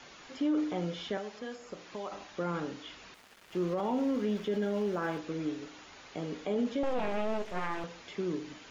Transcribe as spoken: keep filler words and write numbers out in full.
Rescue and Shelter Support Branch, Jurong Regional Library, and Engineering Drive two.